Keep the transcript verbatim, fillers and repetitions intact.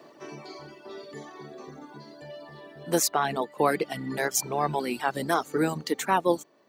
The spinal cord and nerves normally have enough room to travel